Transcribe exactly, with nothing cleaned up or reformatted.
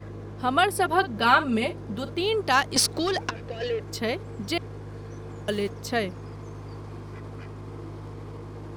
हमरसभक गाममे दू तीनटा इस्कुल आ कॉलेज छै जे कॉलेज छै।